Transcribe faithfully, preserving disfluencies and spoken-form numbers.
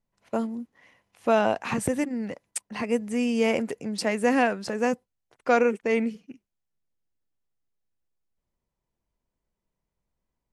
فاهمة. فحسيت ان الحاجات دي يا انت مش عايزاها مش عايزاها تتكرر تاني.